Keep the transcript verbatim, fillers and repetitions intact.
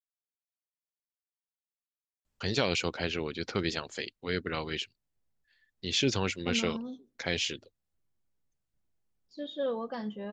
很小的时候开始我就特别想飞，我也不知道为什么。你是从什可么时候能开始的？就是我感觉